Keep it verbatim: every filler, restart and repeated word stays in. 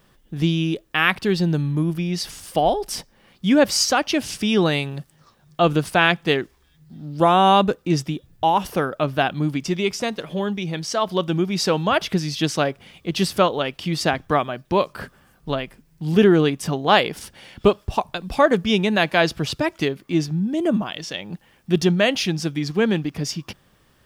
the actors in the movie's fault. You have such a feeling of the fact that Rob is the author of that movie, to the extent that Hornby himself loved the movie so much because he's just like, it just felt like Cusack brought my book, like, literally to life. But par- part of being in that guy's perspective is minimizing the dimensions of these women because he